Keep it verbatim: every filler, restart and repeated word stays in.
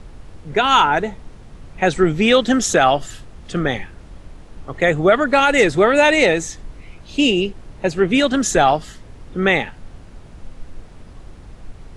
God has revealed himself to man. Okay, whoever God is, whoever that is, he has revealed himself to man.